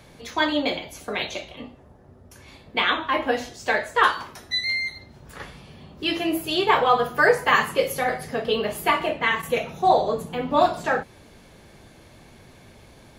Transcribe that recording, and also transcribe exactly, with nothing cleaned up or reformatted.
twenty minutes for my chicken. Now I push start stop. You can see that while the first basket starts cooking, the second basket holds and won't start